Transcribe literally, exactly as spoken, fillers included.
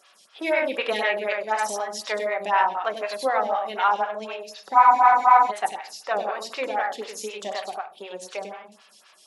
Here he began a great wrestle and stir about, like a squirrel in autumn leaves. Prog, prog, prog, it said, though it was too dark to see just what he was doing.